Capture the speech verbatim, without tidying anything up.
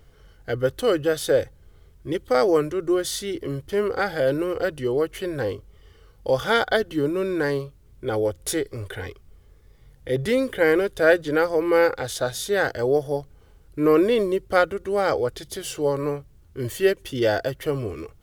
Ɛbɛtɔ dwa sɛ nipa wɔn dodoɔ si mpem ahanu aduɔwɔtwe nan, ɔha aduonu nan na wɔte nkran. Edi nkran no taa gyina hɔ ma asase a ɛwɔ hɔ no ne nipa dodoɔ a wɔtete soɔ no mfeɛ pii a atwa mu no.